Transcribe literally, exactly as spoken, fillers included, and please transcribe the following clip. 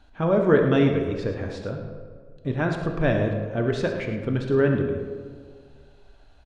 "However it may be," said Hester, "it has prepared a reception for Mr Enderby."